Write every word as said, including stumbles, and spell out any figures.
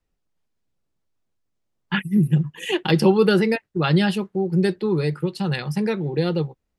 아닙니다. 아니, 저보다 생각 많이 하셨고, 근데 또 왜 그렇잖아요. 생각을 오래 하다 보면.